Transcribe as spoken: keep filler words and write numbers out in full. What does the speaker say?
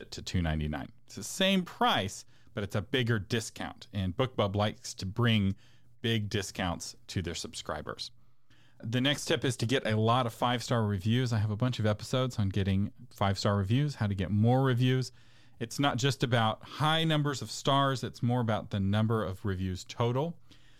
it to two ninety-nine. It's the same price, but it's a bigger discount. And BookBub likes to bring big discounts to their subscribers. The next tip is to get a lot of five-star reviews. I have a bunch of episodes on getting five-star reviews, how to get more reviews. It's not just about high numbers of stars. It's more about the number of reviews total.